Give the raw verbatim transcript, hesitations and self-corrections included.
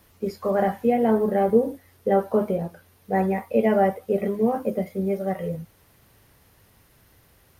Diskografia laburra du laukoteak, baina erabat irmoa eta sinesgarria.